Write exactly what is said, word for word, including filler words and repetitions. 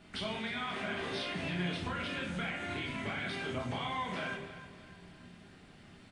On the offense, in his first at bat, he blasted a ball that